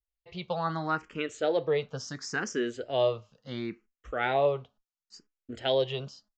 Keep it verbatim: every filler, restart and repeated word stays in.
people on the left can't celebrate the successes of a proud, intelligent,